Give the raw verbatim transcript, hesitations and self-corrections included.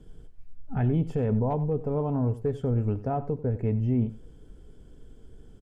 Alice e Bob trovano lo stesso risultato perché G